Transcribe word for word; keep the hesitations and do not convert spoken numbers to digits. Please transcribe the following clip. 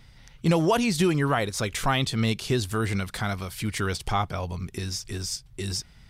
You know, what he's doing, you're right. It's like trying to make his version of kind of a futurist pop album is is is